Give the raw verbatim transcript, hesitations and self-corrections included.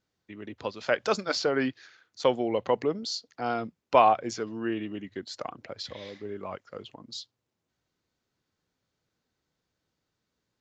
really positive effect. Doesn't necessarily solve all our problems, um, but it's a really, really good starting place. So I really like those ones.